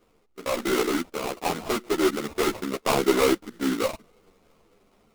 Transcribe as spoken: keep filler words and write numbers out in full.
ideas, uh, I'm hopeful the administration have found a way to do that.